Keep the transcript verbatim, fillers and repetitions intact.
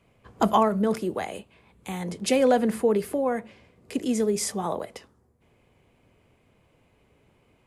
of our Milky Way, and J eleven forty-four could easily swallow it.